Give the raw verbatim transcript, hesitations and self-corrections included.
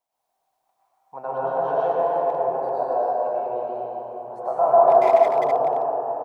Мы должны